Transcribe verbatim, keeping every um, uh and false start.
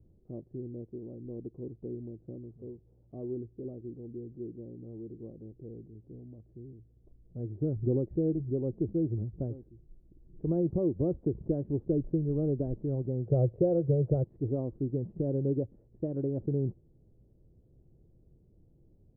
top ten matchup like North Dakota State and Montana. So I really feel like it's going to be a good game. I'm ready to go out there and play against them on my team. Thank you, sir. Good luck Saturday. Good luck this season, man. Thanks. Thank you. Tremaine Poe, Buster, Jacksonville State senior running back here on Gamecock Chatter. Gamecocks also against Chattanooga Saturday afternoon.